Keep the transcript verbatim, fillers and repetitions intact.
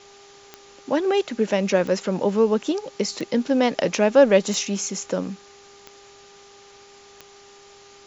One way to prevent drivers from overworking is to implement a driver registry system.